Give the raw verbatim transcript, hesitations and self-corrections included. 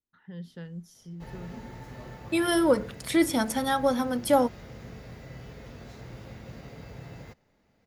很神奇，就因为我之前参加过他们教